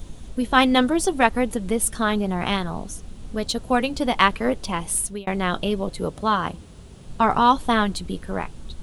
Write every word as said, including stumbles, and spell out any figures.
We find numbers of records of this kind in our annals, which, according to the accurate tests we are now able to apply, are all found to be correct.